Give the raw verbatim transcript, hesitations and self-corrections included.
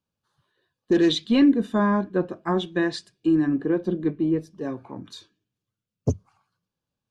Der is gjin gefaar dat de asbest yn in grutter gebiet delkomt.